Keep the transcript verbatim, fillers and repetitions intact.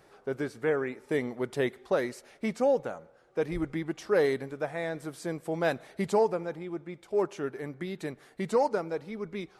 that this very thing would take place. He told them that he would be betrayed into the hands of sinful men. He told them that he would be tortured and beaten. He told them that he would be